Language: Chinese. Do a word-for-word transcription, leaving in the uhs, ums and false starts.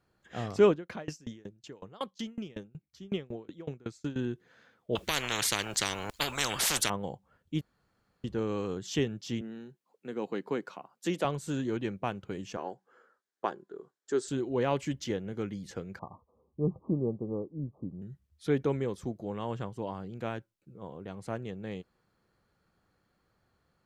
嗯、所以我就开始研究。然后今年，今年我用的是我办了三张，哦，没有四张哦，一的现金那个回馈卡，这一张是有点半推销版的，就是我要去捡那个里程卡，因为去年整个疫情，所以都没有出国，然后我想说啊，应该呃两三年内。